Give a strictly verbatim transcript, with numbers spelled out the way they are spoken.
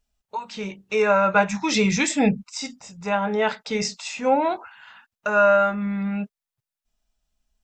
Ok. Et euh, bah du coup j'ai juste une petite dernière question. Euh,